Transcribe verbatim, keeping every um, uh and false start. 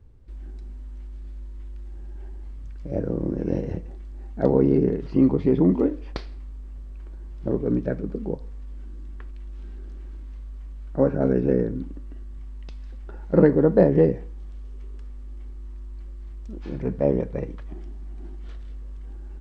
Hago cinco o seis ungles, hago la mitad de todo. Ahora sabes, eh, arreglo la pelle, la pelle, la pelle.